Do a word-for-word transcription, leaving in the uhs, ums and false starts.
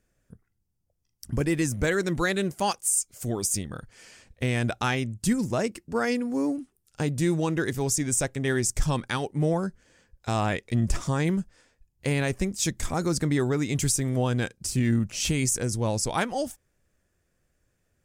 But it is better than Brandon Pfaadt's four-seamer. And I do like Bryan Woo. I do wonder if we'll see the secondaries come out more uh, in time. And I think Chicago is going to be a really interesting one to chase as well. So I'm all